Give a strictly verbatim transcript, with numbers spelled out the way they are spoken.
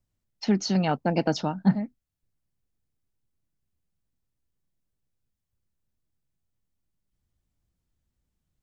둘 중에 어떤 게 더 좋아?